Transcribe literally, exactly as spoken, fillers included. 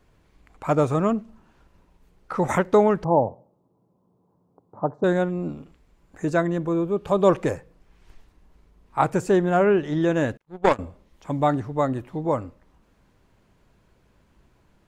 받아서는 그 활동을 더 박성현 회장님보다도 더 넓게 아트 세미나를 일 년에 두 번, 전반기, 후반기 두 번